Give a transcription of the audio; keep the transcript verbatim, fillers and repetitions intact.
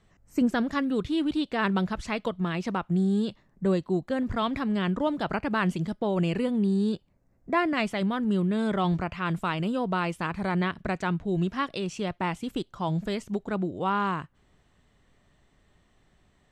สิ่งสำคัญอยู่ที่วิธีการบังคับใช้กฎหมายฉบับนี้โดย Google พร้อมทำงานร่วมกับรัฐบาลสิงคโปร์ในเรื่องนี้ด้านนายไซมอนมิลเนอร์รองประธานฝ่ายนโยบายสาธารณะประจำภูมิภาคเอเชียแปซิฟิกของ Facebook ระบุว่า